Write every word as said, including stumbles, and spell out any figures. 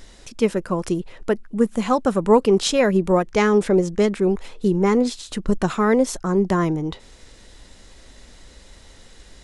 difficulty, but with the help of a broken chair he brought down from his bedroom, he managed to put the harness on Diamond.